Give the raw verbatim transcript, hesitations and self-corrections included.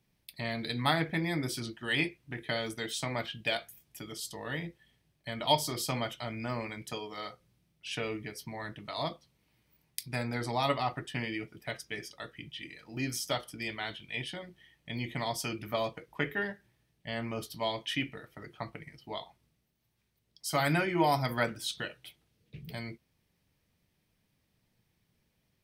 And in my opinion, this is great because there's so much depth to the story and also so much unknown until the show gets more developed. Then there's a lot of opportunity with the text-based R P G. It leaves stuff to the imagination, and you can also develop it quicker and, most of all, cheaper for the company as well. So I know you all have read the script, and